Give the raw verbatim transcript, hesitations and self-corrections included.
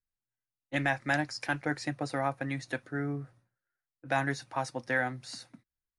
In mathematics, counterexamples are often used to prove the boundaries of possible theorems.